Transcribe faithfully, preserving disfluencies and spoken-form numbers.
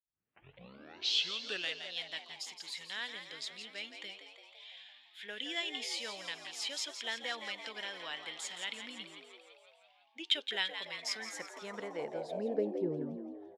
De la enmienda constitucional en dos mil veinte, Florida inició un ambicioso plan de aumento gradual del salario mínimo. Dicho plan comenzó en septiembre de dos mil veintiuno